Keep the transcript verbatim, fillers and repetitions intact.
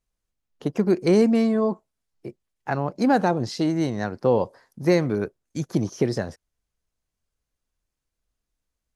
結局 A 面を、えあの、今多分 シーディー になると全部一気に聴けるじゃないですか。